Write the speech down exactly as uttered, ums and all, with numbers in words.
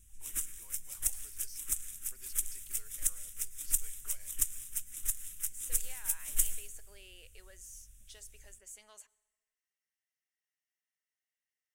going to be going well for this for this particular era. But, but go ahead. So yeah, I mean, basically, it was just because the singles